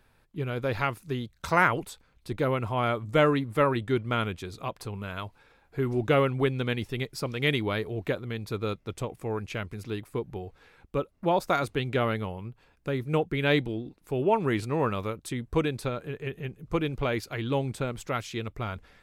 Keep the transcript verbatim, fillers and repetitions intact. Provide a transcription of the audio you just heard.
You know, they have the clout to go and hire very, very good managers up till now who will go and win them anything, something anyway, or get them into the, the top four in Champions League football. But whilst that has been going on, they've not been able, for one reason or another, to put into in, in, put in place a long-term strategy and a plan.